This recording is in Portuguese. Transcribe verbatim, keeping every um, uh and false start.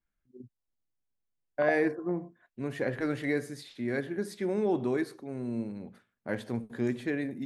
É, esse eu não, não che- acho que eu não cheguei a assistir. Eu acho que eu assisti um ou dois com Ashton Kutcher